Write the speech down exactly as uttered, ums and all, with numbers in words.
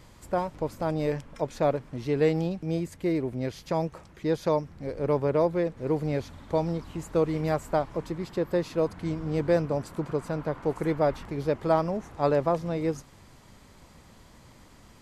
Powstanie obszar zieleni miejskiej, również ciąg pieszo-rowerowy, również pomnik historii miasta. Oczywiście te środki nie będą w stu procentach pokrywać tychże planów, ale ważne jest,